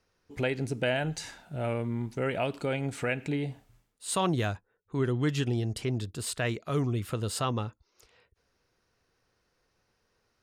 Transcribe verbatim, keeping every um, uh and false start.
played in the band, um, very outgoing, friendly. Sonia, who had originally intended to stay only for the summer,